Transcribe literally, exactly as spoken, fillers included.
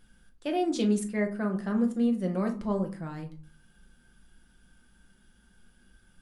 Get in, Jimmy Scarecrow, and come with me to the North Pole, he cried.